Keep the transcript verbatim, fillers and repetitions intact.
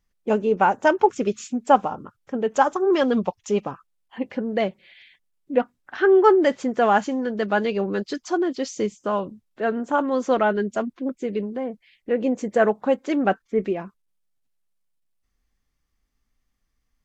여기 막 짬뽕집이 진짜 많아. 근데 짜장면은 먹지 마. 근데 몇, 한 군데 진짜 맛있는데 만약에 오면 추천해 줄 수 있어. 면사무소라는 짬뽕집인데 여긴 진짜 로컬 찐 맛집이야.